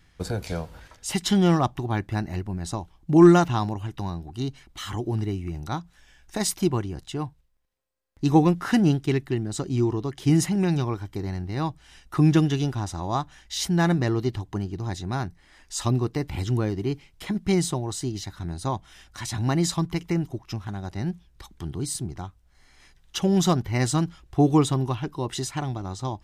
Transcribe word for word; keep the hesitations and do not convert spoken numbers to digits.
생각해요. 새천년을 앞두고 발표한 앨범에서 몰라 다음으로 활동한 곡이 바로 오늘의 유행가 페스티벌이었죠. 이 곡은 큰 인기를 끌면서 이후로도 긴 생명력을 갖게 되는데요. 긍정적인 가사와 신나는 멜로디 덕분이기도 하지만 선거 때 대중가요들이 캠페인송으로 쓰이기 시작하면서 가장 많이 선택된 곡 중 하나가 된 덕분도 있습니다. 총선, 대선, 보궐선거 할 거 없이 사랑받아서